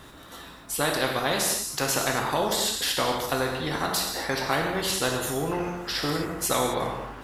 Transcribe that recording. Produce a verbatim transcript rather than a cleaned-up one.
Seit er weiß, dass er eine Hausstauballergie hat, hält Heinrich seine Wohnung schön sauber.